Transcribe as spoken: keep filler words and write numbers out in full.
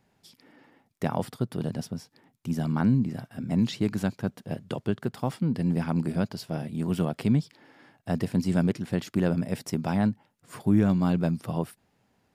Der Auftritt oder das, was dieser Mann, dieser Mensch hier gesagt hat, äh, doppelt getroffen, denn wir haben gehört, das war Joshua Kimmich, äh, defensiver Mittelfeldspieler beim F C Bayern, früher mal beim VfB